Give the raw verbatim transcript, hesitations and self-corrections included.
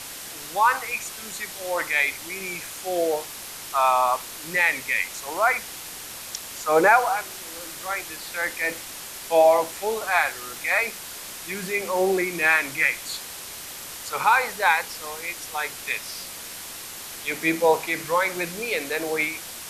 one exclusive OR gate, we need four uh, NAND gates, alright? So now I'm drawing this circuit for full adder, okay? Using only NAND gates. So how is that? So it's like this. You people keep drawing with me, and then we